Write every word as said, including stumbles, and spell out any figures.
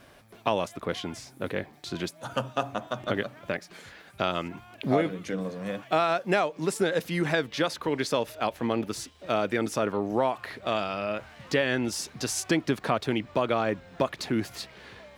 I'll ask the questions. Okay, so just okay. Thanks. Um, we're journalism here. Uh, now, listener, if you have just crawled yourself out from under the uh, the underside of a rock, uh, Dan's distinctive, cartoony, bug-eyed, buck-toothed